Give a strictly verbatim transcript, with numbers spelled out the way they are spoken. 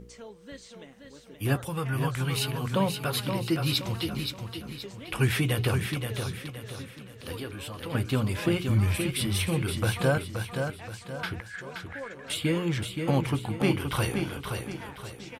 Il a probablement duré si longtemps parce qu'il était discontinué, truffé d'interruptions. La guerre de Cent Ans a été en effet une succession de batailles, batailles, sièges entrecoupés de trêves.